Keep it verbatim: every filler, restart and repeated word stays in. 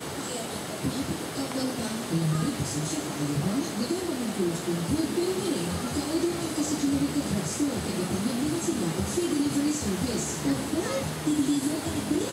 Kapag ang lahat sa siyakayahan, nagawang post kung pwede rin maka-order ka sa generic drugstore kaya pamilya sila at free delivery service. Of course, i-deliver ka at